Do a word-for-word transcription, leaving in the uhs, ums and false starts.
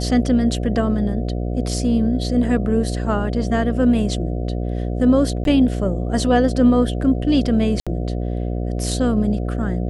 sentiments predominant, it seems, in her bruised heart is that of amazement, the most painful as well as the most complete amazement at so many crimes